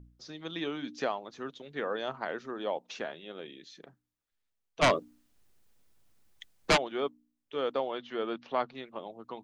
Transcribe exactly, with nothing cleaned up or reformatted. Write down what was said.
是因为利率降了，其实总体而言还是要便宜了一些。但但我觉得对，但我也觉得 plugin 可能会更